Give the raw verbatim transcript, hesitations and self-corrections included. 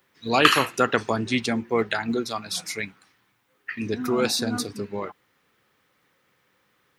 Life of that a bungee jumper dangles on a string, in the truest sense of the word.